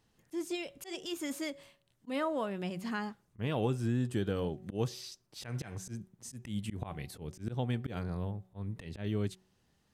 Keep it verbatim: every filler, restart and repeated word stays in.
这是这个意思是没有我也没差。没有，我只是觉得我想讲是是第一句话没错，只是后面不想想说，哦，你等一下又会